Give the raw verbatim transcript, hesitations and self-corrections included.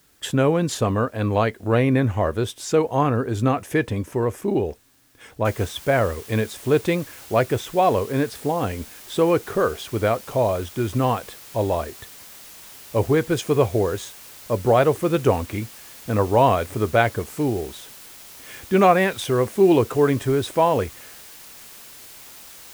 Snow in summer, and like rain in harvest, so honor is not fitting for a fool. Like a sparrow in its flitting, like a swallow in its flying, so a curse without cause does not alight. A whip is for the horse, a bridle for the donkey, and a rod for the back of fools. Do not answer a fool according to his folly,